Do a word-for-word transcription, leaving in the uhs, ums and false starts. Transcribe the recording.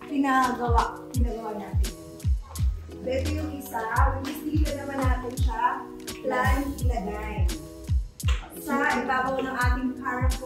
pinagawa, pinagawa natin. So, ito yung isa, which is dito naman natin siya plan ilagay sa ibabaw ng ating carafe